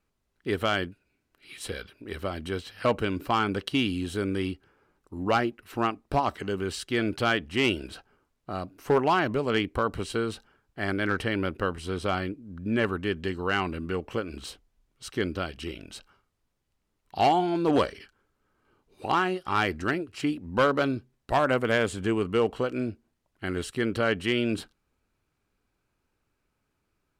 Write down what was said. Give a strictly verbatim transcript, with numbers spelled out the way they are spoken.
If I, he said, if I just help him find the keys in the right front pocket of his skin-tight jeans. Uh, for liability purposes and entertainment purposes, I never did dig around in Bill Clinton's skin-tight jeans. On the way, why I drink cheap bourbon, part of it has to do with Bill Clinton and his skin-tight jeans.